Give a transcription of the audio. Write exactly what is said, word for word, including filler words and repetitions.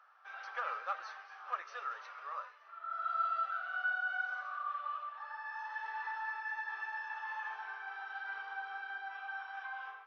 to go. That was quite exhilarating, right?